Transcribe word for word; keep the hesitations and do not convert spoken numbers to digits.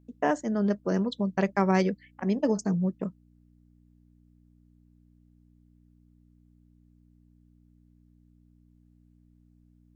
chiquitas en donde podemos montar caballo. A mí me gustan mucho.